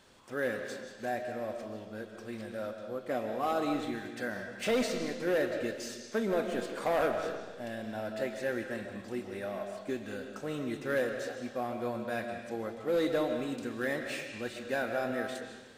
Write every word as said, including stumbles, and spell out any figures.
threads, back it off a little bit, clean it up. Well, it got a lot easier to turn. Chasing your threads gets pretty much just carbs it and uh, takes everything completely off. Good to clean your threads, keep on going back and forth. Really don't need the wrench unless you've got it on there